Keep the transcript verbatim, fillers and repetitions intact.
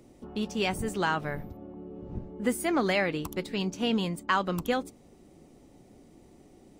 BTS's Lauver. The similarity between Taemin's album Guilty